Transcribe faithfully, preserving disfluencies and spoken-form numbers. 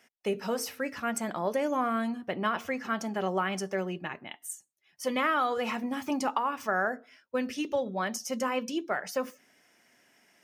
They post free content all day long, but not free content that aligns with their lead magnets. So now they have nothing to offer when people want to dive deeper. So